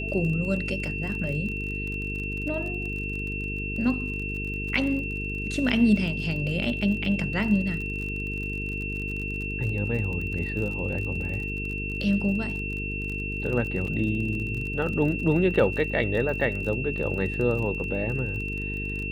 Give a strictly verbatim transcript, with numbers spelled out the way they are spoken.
cùng luôn cái cảm giác đấy. Nó nó anh khi mà anh nhìn hàng hàng đấy anh anh anh cảm giác như thế nào? Anh nhớ về hồi ngày xưa hồi anh còn bé. Em cũng vậy. Tức là kiểu đi nó đúng đúng như kiểu cái cảnh đấy là cảnh giống cái kiểu ngày xưa hồi còn bé mà